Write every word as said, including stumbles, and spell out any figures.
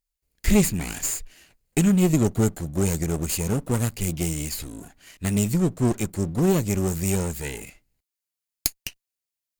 Christmas ino ni thigũkũ ĩkũngũyagĩrwo gũciarwo kwa gakenge Yesu, na ni thigũkũ ĩkũngũyagĩrwo thĩ yothe.